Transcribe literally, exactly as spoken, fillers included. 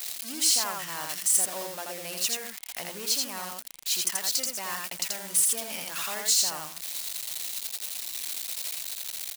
"You shall have," said Old Mother Nature, and reaching out, she touched his back and turned the skin into hard shell.